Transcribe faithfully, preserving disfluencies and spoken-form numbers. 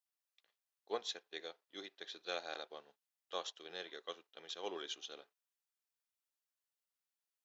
Kontserdiga juhitakse tähelepanu taastuvenergia kasutamise olulisusele.